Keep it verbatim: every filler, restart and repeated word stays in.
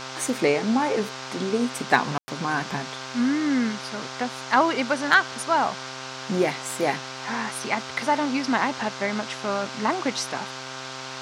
Massively. I might have deleted that one off of my iPad. Mm, so that's... Oh, it was an app as well? Yes, yeah. Ah, see, because I, I don't use my iPad very much for language stuff.